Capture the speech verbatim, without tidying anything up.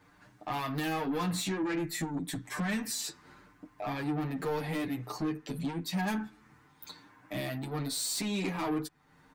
Um, now, once you're ready to, to print, uh, you want to go ahead and click the View tab, and you want to see how it's